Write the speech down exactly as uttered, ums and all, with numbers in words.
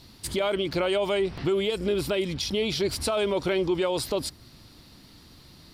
Armii Krajowej był jednym z najliczniejszych w całym okręgu białostockim.